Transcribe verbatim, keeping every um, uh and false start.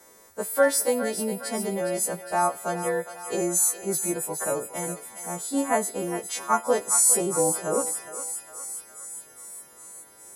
The first thing that you tend to notice about Thunder is his beautiful coat, and uh, he has a chocolate sable coat.